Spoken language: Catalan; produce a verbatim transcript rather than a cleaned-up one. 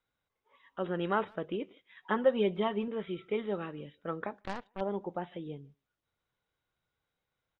Els animals petits han de viatjar dins de cistells o gàbies, però en cap cas poden ocupar seient.